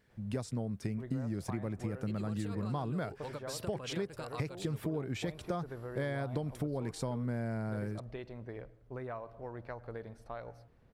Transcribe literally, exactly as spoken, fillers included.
gas någonting i just rivaliteten mellan Djurgården och Malmö. Sportsligt, Häcken får ursäkta eh, de två liksom... Eh,